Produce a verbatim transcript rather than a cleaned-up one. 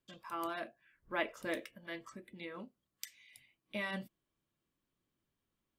palette, right click, and then click new. And